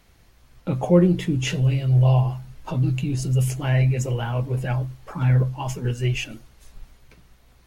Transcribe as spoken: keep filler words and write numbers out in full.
According to Chilean law, public use of the flag is allowed without prior authorization.